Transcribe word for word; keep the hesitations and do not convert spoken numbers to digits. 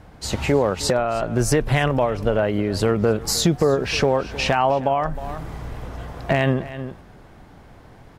Secure. Uh, the Zipp handlebars that I use are the super short shallow bar, and, and